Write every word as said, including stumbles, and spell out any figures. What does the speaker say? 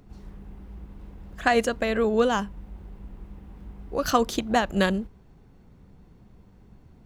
ใครจะไปรู้ล่ะว่าเขาคิดแบบนั้น